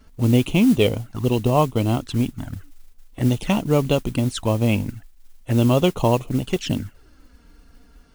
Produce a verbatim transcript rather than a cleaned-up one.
When they came there, the little dog ran out to meet them, and the cat rubbed up against Gauvain, and the mother called from the kitchen,